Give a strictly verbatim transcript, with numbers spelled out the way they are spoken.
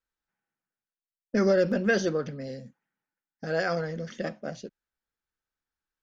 It would have been visible to me had I only looked up as it.